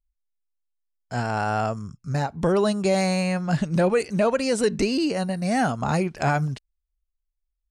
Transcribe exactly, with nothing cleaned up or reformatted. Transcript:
Um, Matt Burlingame. Nobody, nobody is a D and an M. I, I'm,